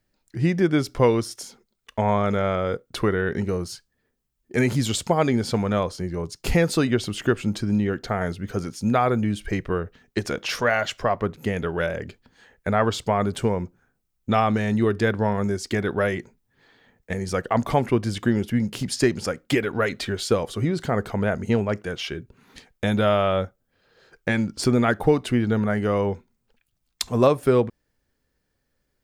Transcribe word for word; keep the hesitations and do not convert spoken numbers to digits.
he did this post on uh, Twitter, and he goes, and he's responding to someone else, and he goes, cancel your subscription to the New York Times because it's not a newspaper. It's a trash propaganda rag. And I responded to him, nah, man, you are dead wrong on this. Get it right. And he's like, I'm comfortable with disagreements. We can keep statements like, get it right to yourself. So he was kind of coming at me. He don't like that shit. And uh, and so then I quote tweeted him and I go, I love Phil,